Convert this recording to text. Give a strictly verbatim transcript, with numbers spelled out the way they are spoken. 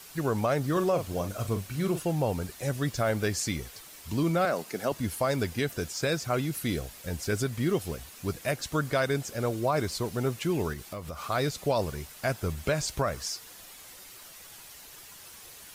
You remind your loved one of a beautiful moment every time they see it. Blue Nile can help you find the gift that says how you feel and says it beautifully, with expert guidance and a wide assortment of jewelry of the highest quality at the best price.